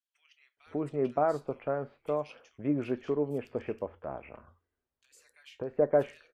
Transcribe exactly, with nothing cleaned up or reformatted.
Później bardzo często w ich życiu również to się powtarza. To jest jakaś